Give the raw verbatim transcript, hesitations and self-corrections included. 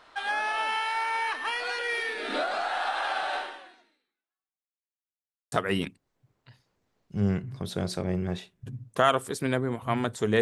سبعين. امم خمسمية وسبعين ماشي. تعرف اسم النبي محمد ثلاثي